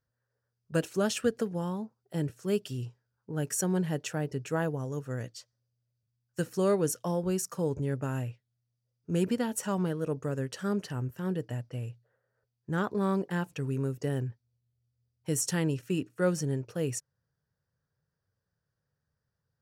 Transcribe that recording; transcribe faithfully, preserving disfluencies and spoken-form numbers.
but flush with the wall and flaky, like someone had tried to drywall over it. The floor was always cold nearby. Maybe that's how my little brother Tom-Tom found it that day, not long after we moved in. His tiny feet frozen in place.